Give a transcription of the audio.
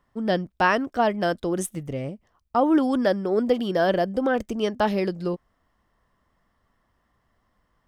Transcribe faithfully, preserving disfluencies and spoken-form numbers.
ನನ್ ಪ್ಯಾನ್ ಕಾರ್ಡ್‌ನ ತೋರಿಸ್ದಿದ್ರೆ ಅವ್ಳು ನನ್ ನೋಂದಣಿನ ರದ್ದು ಮಾಡ್ತೀನಿ ಅಂತ ಹೇಳುದ್ಳು.